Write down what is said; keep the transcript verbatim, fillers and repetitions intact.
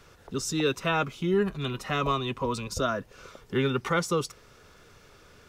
You'll see a tab here and then a tab on the opposing side. You're going to depress those